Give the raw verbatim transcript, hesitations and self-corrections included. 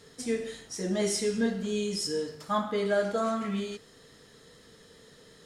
Ces messieurs me disent, trempez-la dans l'huile.